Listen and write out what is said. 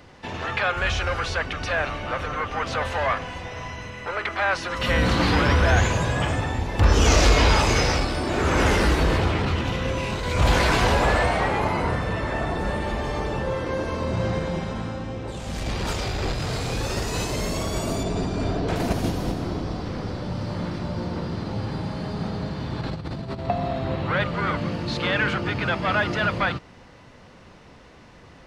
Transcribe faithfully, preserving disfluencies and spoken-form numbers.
Recon mission over Sector ten. Nothing to report so far. We'll make a pass through the canyons before heading back. Red group. Scanners are picking up unidentified